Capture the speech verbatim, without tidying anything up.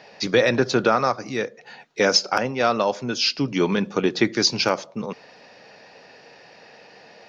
Sie beendete danach ihr erst ein Jahr laufendes Studium in Politikwissenschaften und